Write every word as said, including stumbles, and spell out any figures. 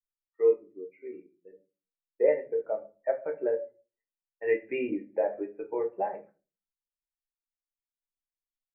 grows into a tree, then, then it becomes effortless and it be that which supports life.